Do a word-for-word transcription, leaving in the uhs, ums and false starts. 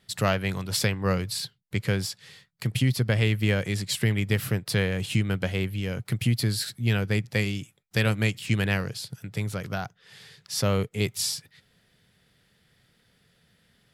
driving on the same roads, because computer behavior is extremely different to human behavior. Computers, you know, they they they don't make human errors and things like that. So it's